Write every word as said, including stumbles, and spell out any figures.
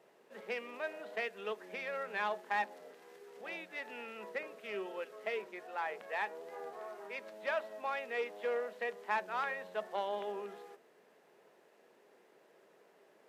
Him and said, look here now, Pat, we didn't think you would take it like that. It's just my nature, said Pat, I suppose.